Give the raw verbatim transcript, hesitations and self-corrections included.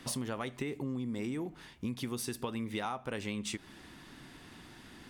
próximo já vai ter um e-mail em que vocês podem enviar pra gente